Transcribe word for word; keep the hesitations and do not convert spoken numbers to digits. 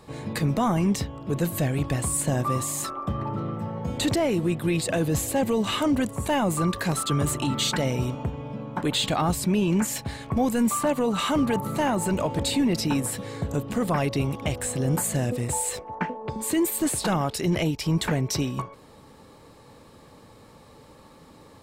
combined with the very best service. Today we greet over several hundred thousand customers each day, which to us means more than several hundred thousand opportunities of providing excellent service. Since the start in eighteen twenty,